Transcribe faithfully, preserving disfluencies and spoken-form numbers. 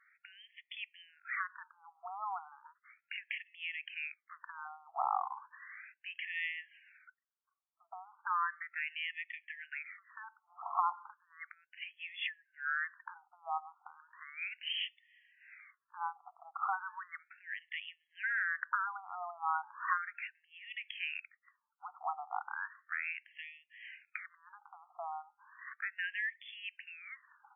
these people have to be willing to communicate really well, because based on the dynamic of the relationship, you have to be able to use your words and be on the same page. And it's incredibly important that you learn early, early on how to communicate with one another, right? So communication, another key piece